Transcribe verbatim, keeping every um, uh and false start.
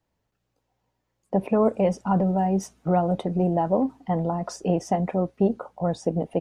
The floor is otherwise relatively level and lacks a central peak or significant